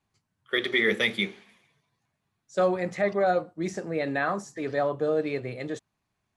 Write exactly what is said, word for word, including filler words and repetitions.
Great to be here. Thank you. So Integra recently announced the availability of the industry